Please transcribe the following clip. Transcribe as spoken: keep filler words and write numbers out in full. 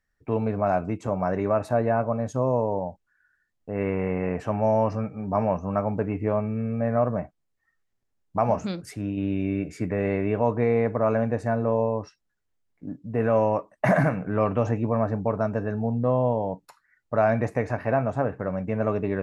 tú misma lo has dicho, Madrid-Barça ya con eso eh, somos, un- vamos, una competición enorme. Vamos, Ujú. si, si te digo que probablemente sean los de los, los dos equipos más importantes del mundo, probablemente esté exagerando, ¿sabes? Pero me entiendes lo que te quiero